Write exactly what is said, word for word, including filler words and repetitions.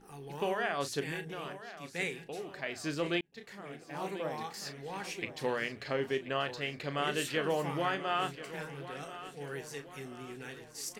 Four hours to midnight. Debate. All cases are linked to current outbreaks. Victorian COVID nineteen Commander Jeroen Wiemer. Canada, or is it in the United States?